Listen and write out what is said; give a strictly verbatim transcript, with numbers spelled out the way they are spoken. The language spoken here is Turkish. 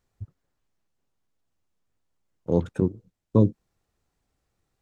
Oh çok çok